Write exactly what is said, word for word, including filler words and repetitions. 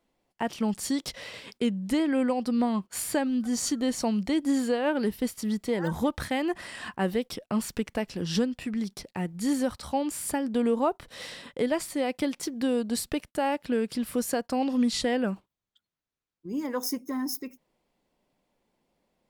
Atlantique. Et dès le lendemain, samedi six décembre, dès dix heures, les festivités elles reprennent avec un spectacle jeune public à dix heures trente, salle de l'Europe. Et là, c'est à quel type de, de spectacle qu'il faut s'attendre, Michel ? Oui, alors c'est un spectacle